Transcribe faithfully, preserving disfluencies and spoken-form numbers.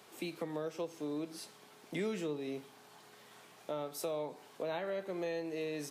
feed commercial foods, usually. Um, so what I recommend is